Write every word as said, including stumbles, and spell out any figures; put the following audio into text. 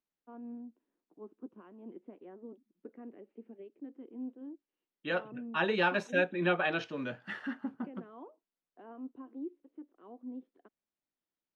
Großbritannien ist ja eher so bekannt als die verregnete Insel. Ja, ähm, alle Jahreszeiten Paris, innerhalb einer Stunde. Genau. Ähm, Paris ist jetzt auch nicht